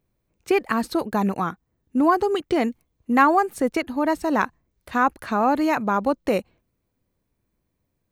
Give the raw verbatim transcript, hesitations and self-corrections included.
ᱪᱮᱫ ᱟᱸᱥᱚᱜ ᱜᱟᱱᱚᱜ ᱟ ᱱᱚᱶᱟ ᱫᱚ ᱢᱤᱫᱴᱟᱝ ᱱᱟᱣᱟᱱ ᱥᱮᱪᱮᱫ ᱦᱚᱨᱟ ᱥᱟᱞᱟᱜ ᱠᱷᱟᱯ ᱠᱷᱟᱣᱟᱣ ᱨᱮᱭᱟᱜ ᱵᱟᱵᱚᱫ ᱛᱮ